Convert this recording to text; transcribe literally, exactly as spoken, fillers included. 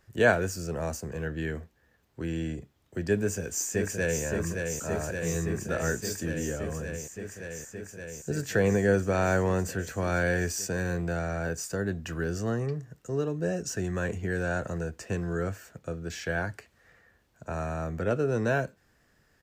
Yeah, this was an awesome interview. We we did this at six a.m. uh, in the art studio. There's a train that goes by once or twice, and uh, it started drizzling a little bit, so you might hear that on the tin roof of the shack. Uh, but other than that,